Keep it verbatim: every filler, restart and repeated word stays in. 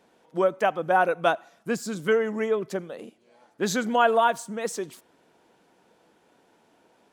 worked up about it, but this is very real to me. This is my life's message.